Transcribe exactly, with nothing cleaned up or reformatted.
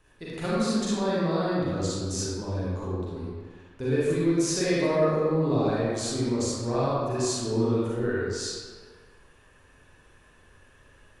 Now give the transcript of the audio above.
"It comes into my mind, husband," said Maya coldly, "that if we would save our own lives, we must rob this woman of hers."